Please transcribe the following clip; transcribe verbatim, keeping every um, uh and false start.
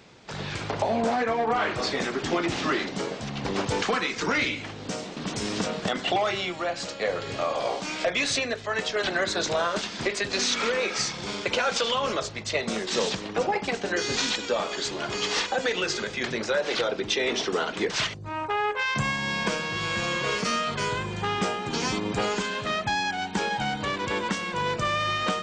All right, all right. Okay, number twenty-three. twenty-three? Employee rest area. Oh. Have you seen the furniture in the nurses' lounge? It's a disgrace. The couch alone must be ten years old. Now, why can't the nurses use the doctor's lounge? I've made a list of a few things that I think ought to be changed around here.